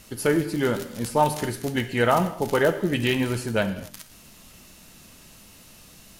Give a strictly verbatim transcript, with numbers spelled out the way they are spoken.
Представителю Исламской Республики Иран по порядку ведения заседания.